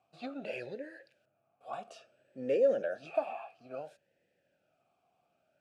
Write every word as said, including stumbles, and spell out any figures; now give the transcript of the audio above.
You nailing her? What? Nailing her? Yeah, you know.